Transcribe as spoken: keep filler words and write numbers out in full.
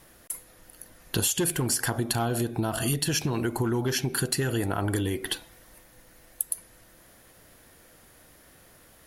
Das Stiftungskapital wird nach ethischen und ökologischen Kriterien angelegt.